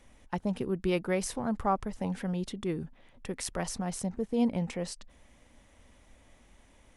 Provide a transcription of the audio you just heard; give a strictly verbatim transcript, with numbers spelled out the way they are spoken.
I think it would be a graceful and proper thing for me to do, to express my sympathy and interest